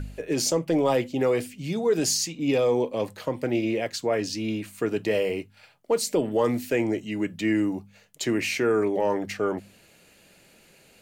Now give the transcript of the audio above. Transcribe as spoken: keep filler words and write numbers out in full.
is something like, you know, if you were the C E O of company X Y Z for the day, what's the one thing that you would do to assure long-term